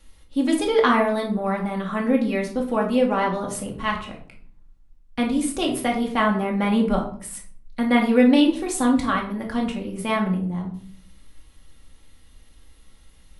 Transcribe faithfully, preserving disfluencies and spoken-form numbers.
He visited Ireland more than a hundred years before the arrival of Saint Patrick, and he states that he found there many books, and that he remained for some time in the country examining them.